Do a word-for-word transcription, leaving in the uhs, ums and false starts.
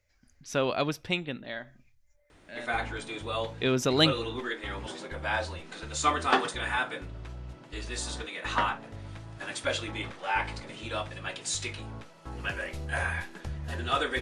So I was pink in there. Manufacturers do as well. It was a link. Put a little lubricant here, almost looks like a Vaseline. Because in the summertime, what's going to happen is this is going to get hot, and especially being black, it's going to heat up, and it might get sticky. You might be like, ah. And in other videos.